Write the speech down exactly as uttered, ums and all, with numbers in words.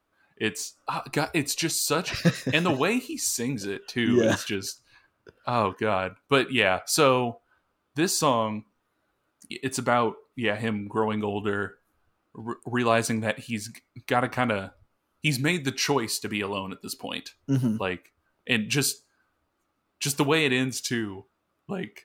It's oh God, it's just such, and the way he sings it too yeah. is just, oh God. But yeah, so this song, it's about yeah him growing older, r- realizing that he's got to kind of, he's made the choice to be alone at this point, mm-hmm. like, and just just the way it ends too, like